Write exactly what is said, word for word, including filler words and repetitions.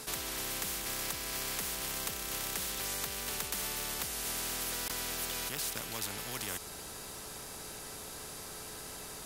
Yes, that was an audio.